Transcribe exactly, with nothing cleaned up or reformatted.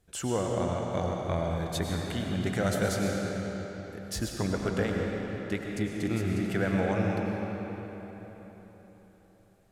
natur og, og, og teknologi, men det kan også være sådan tidspunkter på dagen. Det, det, det, det kan være morgenen.